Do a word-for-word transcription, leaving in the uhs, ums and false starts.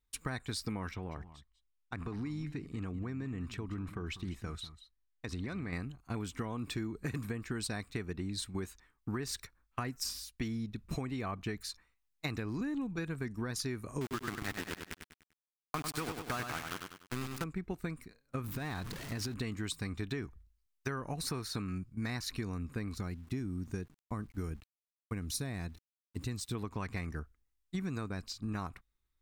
practice the martial arts. I believe in a women and children first ethos. As a young man, I was drawn to adventurous activities with risk, height, speed, pointy objects, and a little bit of aggressive over-competitive. I'm still a skydiver. Some people think of that as a dangerous thing to do. There are also some masculine things I do that aren't good. When I'm sad, it tends to look like anger, even though that's not